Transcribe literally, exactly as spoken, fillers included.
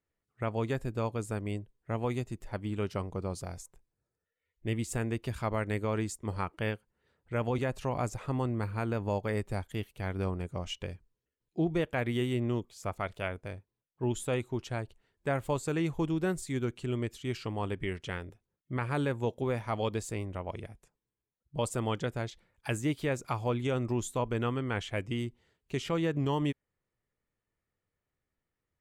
روایت داغ زمین روایتی طویل و جانگداز است. نویسنده که خبرنگاری است محقق، روایت را از همان محل واقع تحقیق کرده و نگاشته. او به قریه نوک سفر کرده، روستای کوچک در فاصله حدوداً سی و دو کیلومتری شمال بیرجند، محل وقوع حوادث این روایت. با سماجتش از یکی از اهالی آن روستا به نام مشهدی که شاید نامی